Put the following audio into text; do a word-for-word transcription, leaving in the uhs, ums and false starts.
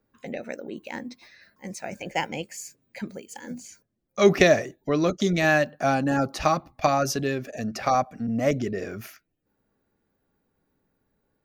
happened over the weekend. And so I think that makes complete sense. Okay. We're looking at uh, now top positive and top negative